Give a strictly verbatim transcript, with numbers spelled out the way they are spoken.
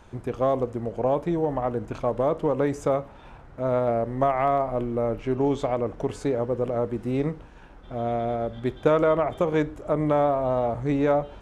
الانتقال الديمقراطي ومع الانتخابات، وليس مع الجلوس على الكرسي أبد الآبدين. بالتالي أنا أعتقد أن هي